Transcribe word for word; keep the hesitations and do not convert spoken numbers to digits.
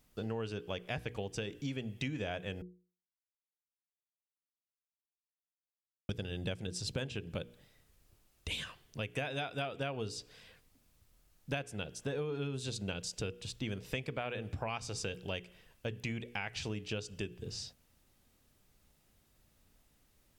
nor is it like ethical to even do that and with an indefinite suspension. But damn, like that that that, that was that's nuts. That, it was just nuts to just even think about it and process it. Like a dude actually just did this.